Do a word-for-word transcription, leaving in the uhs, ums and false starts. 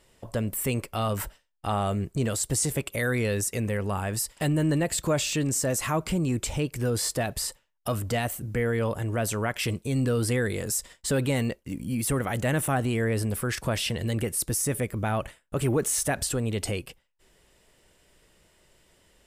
help them think of um, you know, specific areas in their lives. And then the next question says, how can you take those steps of death, burial, and resurrection in those areas? So again, you sort of identify the areas in the first question and then get specific about, okay, what steps do I need to take?